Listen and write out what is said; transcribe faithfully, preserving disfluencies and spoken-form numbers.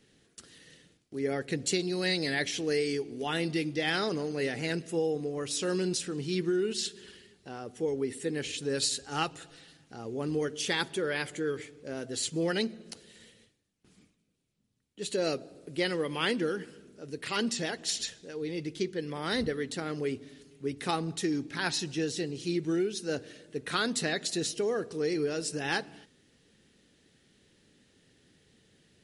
We are continuing and actually winding down, only a handful more sermons from Hebrews uh, before we finish this up. Uh, one more chapter after uh, this morning. Just a, again a reminder of the context that we need to keep in mind every time we, we come to passages in Hebrews. The, the context historically was that